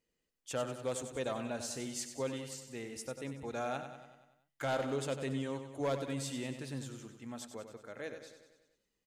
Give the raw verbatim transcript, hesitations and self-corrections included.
Charles lo ha superado en las seis qualis de esta temporada. Carlos ha tenido cuatro incidentes en sus últimas cuatro carreras.